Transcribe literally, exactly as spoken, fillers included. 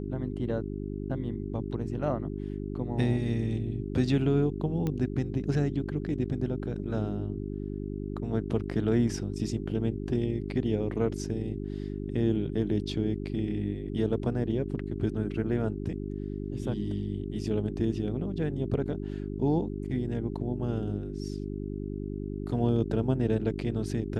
la mentira también va por ese lado, ¿no? Como, Eh, pues yo lo veo como depende, o sea, yo creo que depende la, ca- la, como el por qué lo hizo. Si simplemente quería ahorrarse el, el hecho de que iba a la panadería porque pues no es relevante exacto, y, y solamente decía, bueno, ya venía para acá, o que viene algo como más, como de otra manera en la que no sé,